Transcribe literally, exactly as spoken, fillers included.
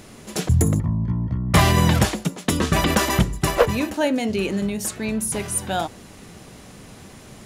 You play Mindy in the new Scream six film.